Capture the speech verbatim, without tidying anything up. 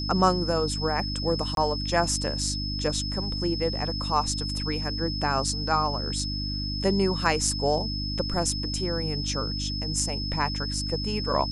Among those wrecked were the Hall of Justice, just completed at a cost of three hundred thousand dollars, the new high school, the Presbyterian Church, and Saint Patrick's Cathedral.